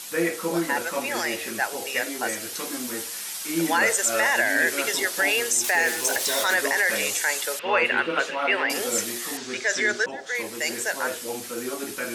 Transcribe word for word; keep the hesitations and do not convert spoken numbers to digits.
They have come will have a feeling that will be unpleasant. And why does this matter? Because your brain spends a ton of energy trying to avoid unpleasant feelings, because your lizard brain thinks that un-